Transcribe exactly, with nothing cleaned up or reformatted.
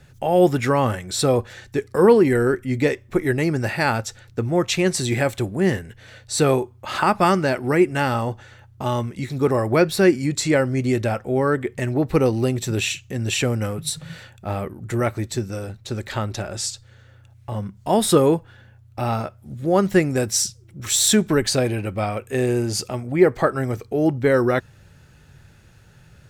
all the drawings. So the earlier you get put your name in the hat, the more chances you have to win. So hop on that right now. Um, you can go to our website, U T R media dot org, and we'll put a link to the sh- in the show notes uh, directly to the to the contest. Um, also, uh, one thing that's super excited about is um, we are partnering with Old Bear Records.